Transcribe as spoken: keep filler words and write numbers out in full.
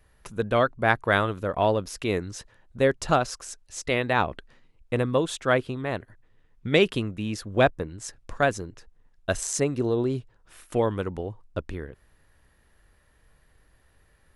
To the dark background of their olive skins, their tusks stand out in a most striking manner, making these weapons present a singularly formidable appearance.